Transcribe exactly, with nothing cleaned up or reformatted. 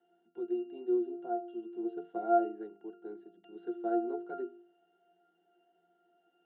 poder entender os impactos do que você faz, a importância do que você faz, e não ficar de...